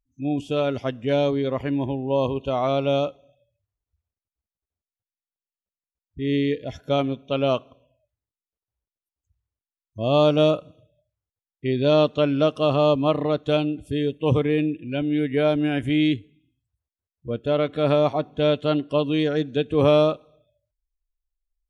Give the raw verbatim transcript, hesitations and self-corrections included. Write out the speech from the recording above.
موسى الحجاوي رحمه الله تعالى في أحكام الطلاق قال: إذا طلقها مرة في طهر لم يجامع فيه وتركها حتى تنقضي عدتها